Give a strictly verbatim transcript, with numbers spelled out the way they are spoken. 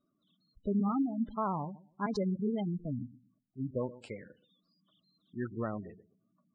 But Mom and Paul, I didn't do anything. We don't care. You're grounded.